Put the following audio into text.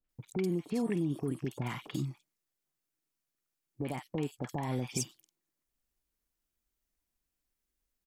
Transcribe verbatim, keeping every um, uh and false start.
Tee nyt juuri niin kuin pitääkin. Vedä peitto päällesi.